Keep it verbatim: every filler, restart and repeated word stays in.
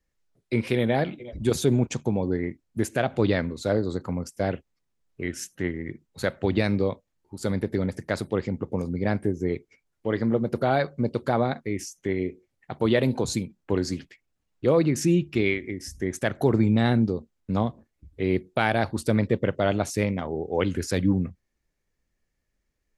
En general, yo soy mucho como de, de estar apoyando, ¿sabes? O sea, como estar, este, o sea, apoyando, justamente te digo, en este caso, por ejemplo, con los migrantes de, por ejemplo, me tocaba, me tocaba, este, apoyar en cocina, por decirte. Y oye, sí, que, este, estar coordinando, ¿no? Eh, para justamente preparar la cena o, o el desayuno.